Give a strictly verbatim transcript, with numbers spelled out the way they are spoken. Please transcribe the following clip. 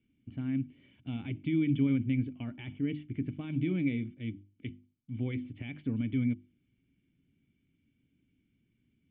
time. Uh, I do enjoy when things are accurate, because if I'm doing a, a, a voice to text, or am I doing a